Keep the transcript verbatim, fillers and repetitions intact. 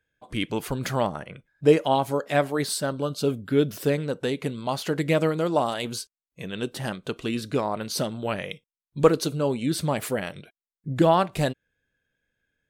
people from trying. They offer every semblance of good thing that they can muster together in their lives in an attempt to please God in some way. But it's of no use, my friend. God can